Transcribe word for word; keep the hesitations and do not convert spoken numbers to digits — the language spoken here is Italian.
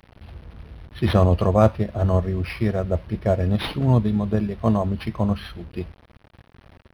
Si sono trovati a non riuscire ad applicare nessuno dei modelli economici conosciuti.